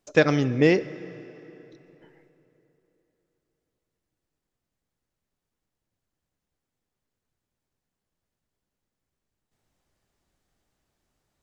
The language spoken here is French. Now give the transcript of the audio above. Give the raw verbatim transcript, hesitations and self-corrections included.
se termine. Mais